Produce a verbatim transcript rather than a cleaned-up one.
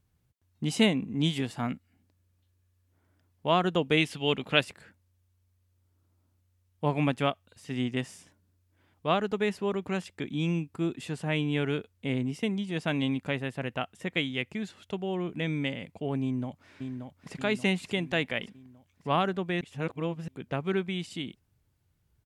にせんにじゅうさんワールドベースボールクラシック。おはこんばんちは、スリーです。ワールドベースボールクラシックインク主催による、えー、にせんにじゅうさんねんに開催された世界野球ソフトボール連盟公認の世界選手権大会ワールドベースボールクラシック ダブリュービーシー